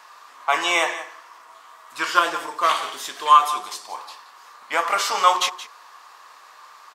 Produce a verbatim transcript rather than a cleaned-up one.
они держали в руках эту ситуацию, Господь. Я прошу, научи